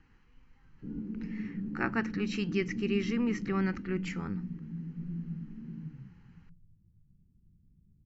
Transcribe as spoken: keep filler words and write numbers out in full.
Как отключить детский режим, если он отключен?